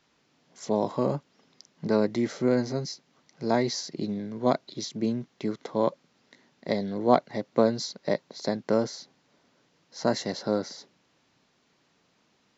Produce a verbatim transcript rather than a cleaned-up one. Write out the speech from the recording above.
for her the differences lies in what is being tutored and what happens at centres such as hers